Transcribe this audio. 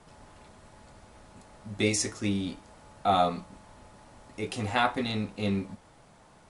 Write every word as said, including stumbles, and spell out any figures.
basically um, it can happen in, in